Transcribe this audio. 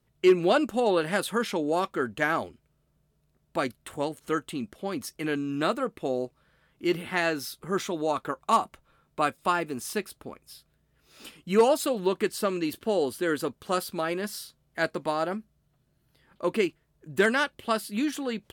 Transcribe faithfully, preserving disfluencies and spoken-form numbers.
In one poll, it has Herschel Walker down by twelve, thirteen points. In another poll, it has Herschel Walker up by five and six points. You also look at some of these polls. There's a plus minus at the bottom. Okay, they're not plus. Usually